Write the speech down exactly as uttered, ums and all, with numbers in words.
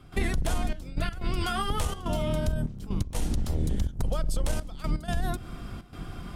Whatsoever I meant.